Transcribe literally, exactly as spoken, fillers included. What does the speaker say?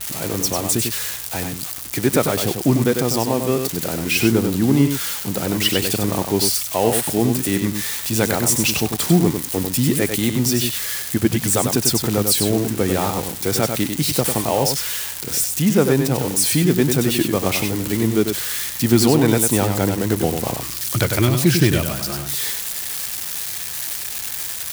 einundzwanzig ein gewitterreicher Unwettersommer wird mit einem schöneren Juni und einem schlechteren August aufgrund eben dieser ganzen Strukturen. Und die ergeben sich über die gesamte Zirkulation über Jahre. Und deshalb gehe ich davon aus, dass dieser Winter uns viele winterliche Überraschungen bringen wird, die wir so in den letzten Jahren gar nicht mehr gewohnt waren. Und da kann dann noch viel Schnee dabei sein.